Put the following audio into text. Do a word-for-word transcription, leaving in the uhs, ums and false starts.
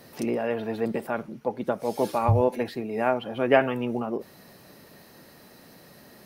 facilidades desde empezar poquito a poco, pago, flexibilidad, o sea, eso ya no hay ninguna duda.